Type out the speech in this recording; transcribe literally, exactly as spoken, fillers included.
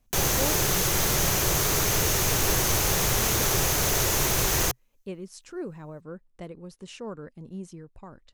It is true, however, that it was the shorter and easier part.